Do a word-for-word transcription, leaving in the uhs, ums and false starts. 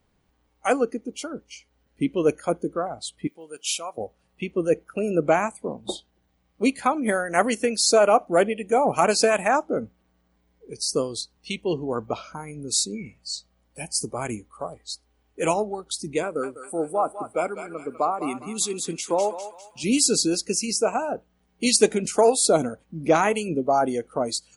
I look at the church. People that cut the grass, people that shovel, people that clean the bathrooms. We come here and everything's set up, ready to go. How does that happen? It's those people who are behind the scenes. That's the body of Christ. It all works together for what? The betterment of the body. And who's in control? Jesus is, because he's the head. He's the control center, guiding the body of Christ.